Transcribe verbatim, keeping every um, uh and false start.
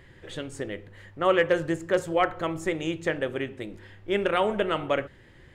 in it. Now let us discuss what comes in each and everything. In round number